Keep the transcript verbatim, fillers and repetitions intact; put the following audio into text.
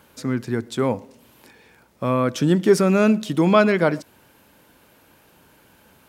말씀을 드렸죠. 어, 주님께서는 기도만을 가르치